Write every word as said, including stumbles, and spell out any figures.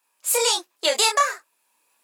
司令，有电报。